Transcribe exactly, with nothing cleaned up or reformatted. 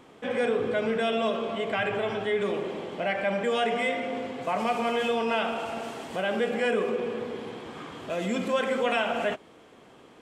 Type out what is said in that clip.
Ambedkar community హాల్లో ఈ కార్యక్రమం చేయడం మరి ఆ కమిటీ వారికి, బర్మా కాలనీలో ఉన్న మరి అంబేద్కర్ యూత్ వారికి కూడా